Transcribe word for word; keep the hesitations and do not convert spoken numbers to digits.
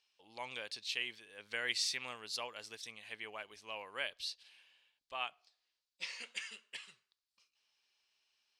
longer to achieve a very similar result as lifting a heavier weight with lower reps. But